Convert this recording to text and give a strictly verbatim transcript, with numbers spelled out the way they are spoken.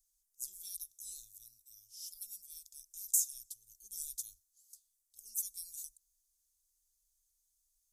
So werdet ihr, wenn erscheinen wird der Erzhärte oder Oberhärte, die unvergängliche